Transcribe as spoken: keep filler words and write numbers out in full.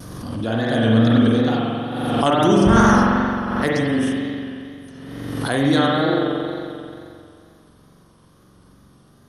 जाने का निमंत्रण मिलेगा। और दूसरा एग्जीबिशन आइडिया को